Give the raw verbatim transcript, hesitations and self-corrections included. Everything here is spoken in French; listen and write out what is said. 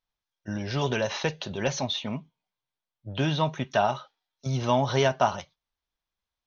Le jour de la fête de l'Ascension, deux ans plus tard, Ivan réapparaît.